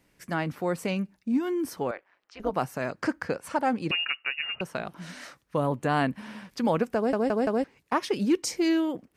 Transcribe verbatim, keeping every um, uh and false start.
ninety-four saying 윤솔 찍어봤어요. 크크 사람 이름 썼어요. Well done. 좀 어렵다고 했다고 했다고 했다고. Actually, you two